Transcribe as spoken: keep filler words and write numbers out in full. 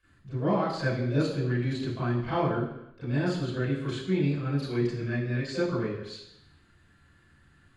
The rocks having thus been reduced to fine powder, the mass was ready for screening on its way to the magnetic separators.